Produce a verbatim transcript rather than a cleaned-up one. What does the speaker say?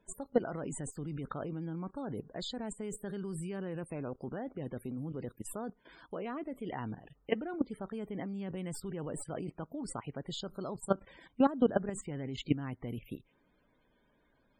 استقبل الرئيس السوري بقائمة من المطالب. الشرع سيستغل الزيارة لرفع العقوبات بهدف النهوض والاقتصاد وإعادة الأعمار. إبرام اتفاقية أمنية بين سوريا وإسرائيل، تقول صحيفة الشرق الأوسط، يعد الأبرز في هذا الاجتماع التاريخي.